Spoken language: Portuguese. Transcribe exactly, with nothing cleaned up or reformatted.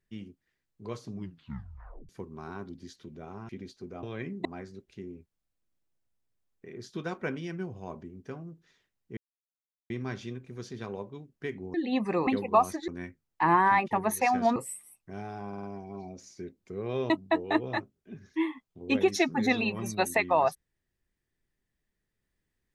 gosto muito de formado, de estudar, prefiro estudar mais do que... Estudar, para mim, é meu hobby. Então, eu imagino que você já logo pegou. Livro, que eu gosto, de... né? Ah, que então que você é um homem... Ah, acertou, boa. E Boa, que é isso tipo de mesmo, livros você livros. gosta?